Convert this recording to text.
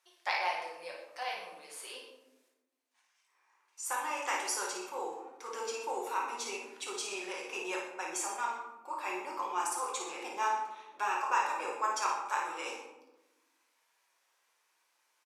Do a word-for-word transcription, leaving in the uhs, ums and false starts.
tại đài tưởng niệm các anh hùng liệt sĩ. Sáng nay tại trụ sở Chính phủ, Thủ tướng Chính phủ Phạm Minh Chính chủ trì lễ kỷ niệm bảy mươi sáu năm Quốc khánh nước Cộng hòa xã hội chủ nghĩa Việt Nam và có bài phát biểu quan trọng tại buổi lễ.